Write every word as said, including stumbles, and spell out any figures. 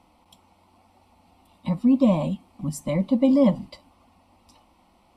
Every day was there to be lived.